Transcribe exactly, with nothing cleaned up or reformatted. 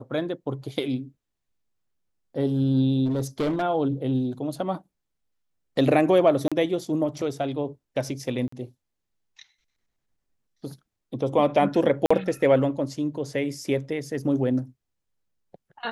sorprende porque el, el esquema o el, el- ¿cómo se llama? El rango de evaluación de ellos, un ocho es algo casi excelente. Entonces, entonces, cuando te dan tus reportes, te evalúan con cinco, seis, siete, es, es muy bueno.